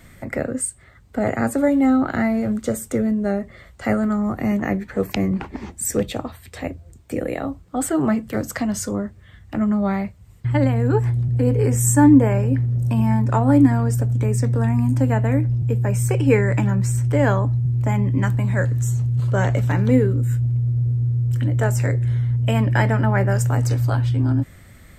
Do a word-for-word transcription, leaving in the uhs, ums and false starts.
it goes. But as of right now, I am just doing the Tylenol and ibuprofen switch off type dealio. Also, my throat's kind of sore. I don't know why. Hello, it is Sunday, and all I know is that the days are blurring in together. If I sit here and I'm still, then nothing hurts. But if I move, then it does hurt. And I don't know why those lights are flashing on it.